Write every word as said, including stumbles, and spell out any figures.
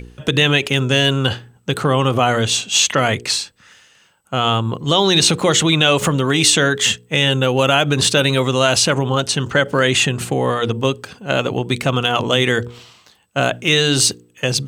epidemic and then the coronavirus strikes. Um, loneliness, of course, we know from the research and uh, what I've been studying over the last several months in preparation for the book uh, that will be coming out later, uh, is as